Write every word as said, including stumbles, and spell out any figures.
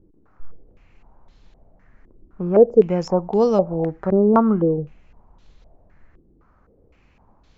Я тебя за голову проломлю!